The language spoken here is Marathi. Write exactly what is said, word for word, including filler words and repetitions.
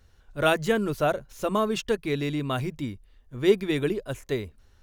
राज्यांनुसार समाविष्ट केलेली माहिती वेगवेगळी असते.